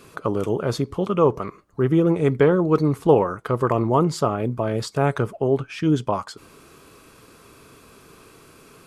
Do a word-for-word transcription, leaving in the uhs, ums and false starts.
a little as he pulled it open, revealing a bare wooden floor covered on one side by a stack of old shoes boxes.